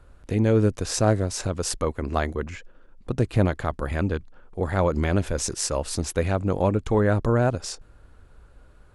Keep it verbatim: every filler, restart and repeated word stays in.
They know that the Sagas have a spoken language, but they cannot comprehend it, or how it manifests itself, since they have no auditory apparatus.